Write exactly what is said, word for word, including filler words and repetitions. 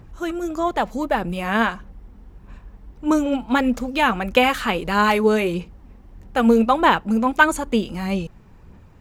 เฮ้ยมึงก็แต่พูดแบบเนี้ยมึงมันทุกอย่างมันแก้ไขได้เว้ยแต่มึงต้องแบบมึงต้องตั้งสติไง